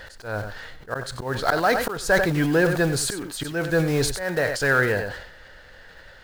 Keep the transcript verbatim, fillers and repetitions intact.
Just, uh, your art's gorgeous. I like for a second you lived in the suits. You lived in the spandex area.